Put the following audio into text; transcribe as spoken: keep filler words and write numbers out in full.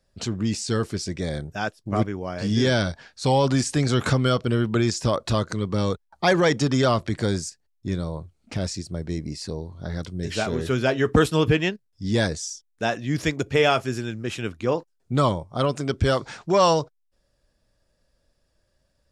to resurface again. That's probably With, why I Yeah. Do. So all these things are coming up and everybody's ta- talking about, I write Diddy off because, you know, Cassie's my baby, so I have to make is that, sure. So is that your personal opinion? Yes. That you think the payoff is an admission of guilt? No, I don't think the payoff... Well...